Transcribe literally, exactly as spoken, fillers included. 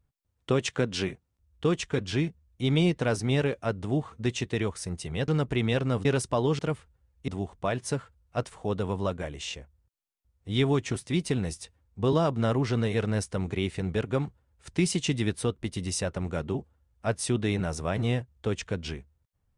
Точка G. Точка G имеет размеры от двух до четырёх сантиметров, но примерно в расположении и двух пальцах от входа во влагалище. Его чувствительность была обнаружена Эрнестом Грейфенбергом в тысяча девятьсот пятидесятом году, отсюда и название точка G.